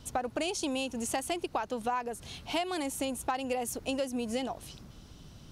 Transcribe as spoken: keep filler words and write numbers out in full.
para o preenchimento de sessenta e quatro vagas remanescentes para ingresso em dois mil e dezenove.